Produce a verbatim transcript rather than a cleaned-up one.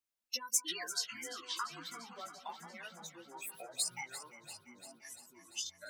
Jobs here. I intend to work on America's Rivers first.